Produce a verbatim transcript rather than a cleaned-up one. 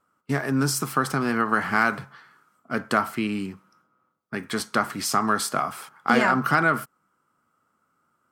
Yeah, and this is the first time they've ever had a Duffy, like just Duffy summer stuff. I, yeah. I'm kind of